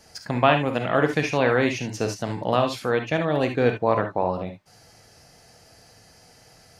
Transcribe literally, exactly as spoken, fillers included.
combined with an artificial aeration system, allows for a generally good water quality.